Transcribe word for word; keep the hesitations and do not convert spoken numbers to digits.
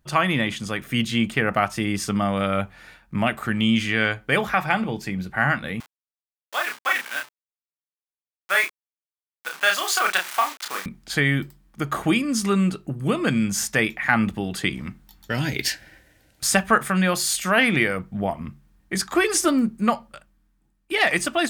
tiny nations like Fiji, Kiribati, Samoa, Micronesia, they all have handball teams, apparently. Wait, wait a minute. They, there's also a defunct link to the Queensland women's state handball team. Right. Separate from the Australia one. Is Queensland not... Yeah, it's a place